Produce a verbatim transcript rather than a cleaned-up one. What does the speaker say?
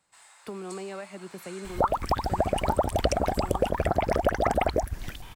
ثمانمية وواحد وتسعين دولار.